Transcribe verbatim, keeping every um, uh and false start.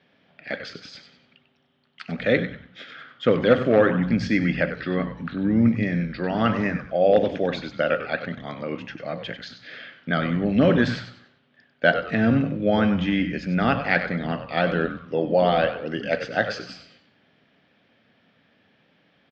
axis. Okay? So therefore, you can see we have drawn in, drawn in all the forces that are acting on those two objects. Now you will notice that M one G is not acting on either the y or the x-axis.